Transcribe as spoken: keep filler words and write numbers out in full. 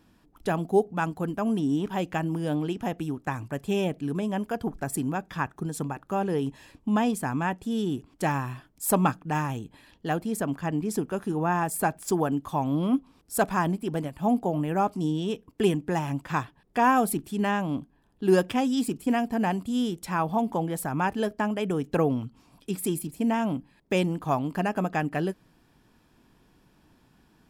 จำคุกบางคนต้องหนีภัยการเมืองลี้ภัยไปอยู่ต่างประเทศหรือไม่งั้นก็ถูกตัดสินว่าขาดคุณสมบัติก็เลยไม่สามารถที่จะสมัครได้แล้วที่สำคัญที่สุดก็คือว่าสัดส่วนของสภานิติบัญญัติฮ่องกงในรอบนี้เปลี่ยนแปลงค่ะเก้าสิบที่นั่งเหลือแค่ยี่สิบที่นั่งเท่านั้นที่ชาวฮ่องกงจะสามารถเลือกตั้งได้โดยตรงอีกสี่สิบที่นั่งเป็นของคณะกรรมการการเลือก